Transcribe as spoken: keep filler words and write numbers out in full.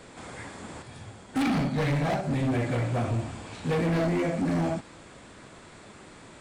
जाहिरात नहीं मैं करता हूँ, लेकिन अभी अपने आप